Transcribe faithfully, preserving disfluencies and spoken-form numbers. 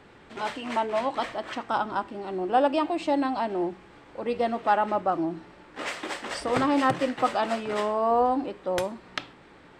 aking manok at at saka ang aking ano. Lalagyan ko siya ng ano, oregano para mabango. So unahin natin pag ano yung ito.